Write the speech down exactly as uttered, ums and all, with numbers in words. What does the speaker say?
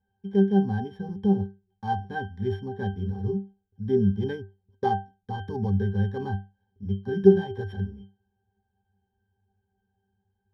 यिनीका मानिसहरू त आफ्ना ग्रीष्मका दिनहरू दिनदिनै तात तातो बन्दै गएकामा निकै डराएका छन् नि।